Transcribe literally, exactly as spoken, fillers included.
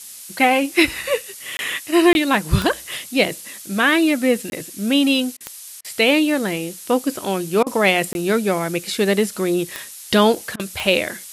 Okay? And I know you're like, what? Yes, mind your business, meaning stay in your lane, focus on your grass in your yard, making sure that it's green. Don't compare.